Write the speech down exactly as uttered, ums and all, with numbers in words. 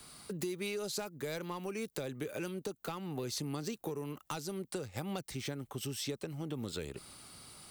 دیوی ٲس اکھ غیر معموٗلی طٲلبہِ علم تہٕ کم وٲنٛسہِ منٛزٕے کوٚرُن عزم تہٕ ہٮ۪مت ہِشن خصوٗصیتن ہُنٛد مُظٲہرٕ۔